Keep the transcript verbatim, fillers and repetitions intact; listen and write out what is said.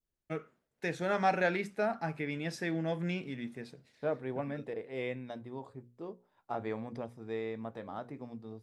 Te suena más realista a que viniese un ovni y lo hiciese. Claro, pero igualmente, en el antiguo Egipto había un montonazo de matemáticos, un montón